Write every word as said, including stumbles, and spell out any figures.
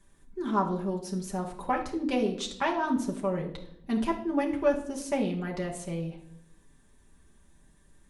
Havel holds himself quite engaged, I'll answer for it, and Captain Wentworth the same, I dare say.